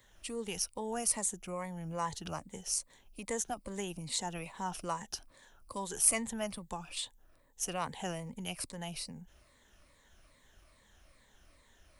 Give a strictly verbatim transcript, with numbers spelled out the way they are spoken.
Julius always has the drawing room lighted like this. He does not believe in shadowy half-light, calls it sentimental bosh, said Aunt Helen in explanation.